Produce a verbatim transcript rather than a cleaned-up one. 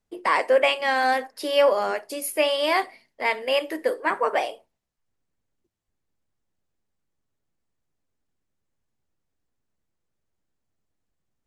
Hiện tại tôi đang uh, treo ở trên xe á, là nên tôi tự móc quá bạn.